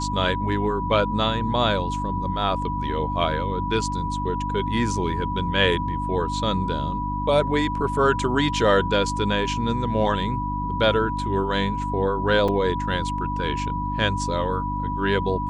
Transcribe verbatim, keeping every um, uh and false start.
night we were but nine miles from the mouth of the Ohio, a distance which could easily have been made before sundown, but we preferred to reach our destination in the morning, the better to arrange for railway transportation, hence our agreeable